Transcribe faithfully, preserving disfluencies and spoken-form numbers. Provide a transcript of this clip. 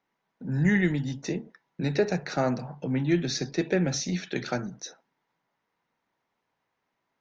Nulle humidité n'était à craindre au milieu de cet épais massif de granit.